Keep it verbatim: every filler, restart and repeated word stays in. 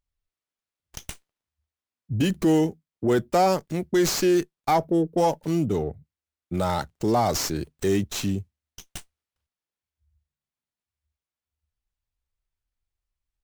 Biko weta mkpịsị akwụkwọ ndụ na klaasị echi.